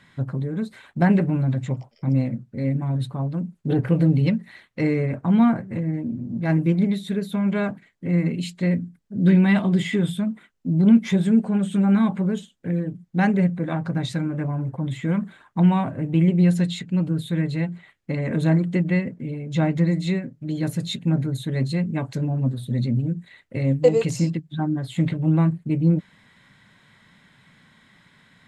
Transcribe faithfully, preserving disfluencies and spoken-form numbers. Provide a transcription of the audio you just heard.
takılıyoruz. Ben de bunlara çok hani e, maruz kaldım, bırakıldım diyeyim. E, ama e, yani belli bir süre sonra e, işte duymaya alışıyorsun. Bunun çözümü konusunda ne yapılır? E, ben de hep böyle arkadaşlarımla devamlı konuşuyorum. Ama e, belli bir yasa çıkmadığı sürece, e, özellikle de e, caydırıcı bir yasa çıkmadığı sürece, yaptırım olmadığı sürece diyeyim, e, bu Evet. kesinlikle düzelmez. Çünkü bundan dediğim